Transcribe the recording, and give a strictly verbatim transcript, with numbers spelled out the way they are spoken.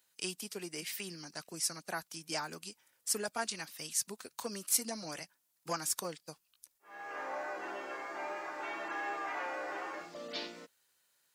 e i titoli dei film da cui sono tratti i dialoghi sulla pagina Facebook Comizi d'amore. Buon ascolto!